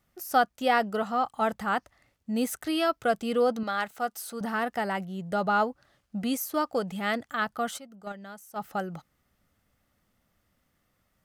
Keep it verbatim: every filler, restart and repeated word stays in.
सत्याग्रह अर्थात् निष्क्रिय प्रतिरोधमार्फत सुधारका लागि दबाउ, विश्वको ध्यान आकर्षित गर्न सफल भयो।